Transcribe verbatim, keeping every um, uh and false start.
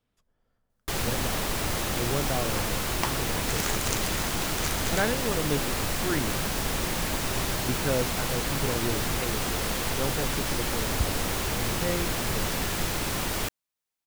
The one dollar. And I didn't want to make it free because I know people don't really pay it. Don't pay attention to the point. Okay.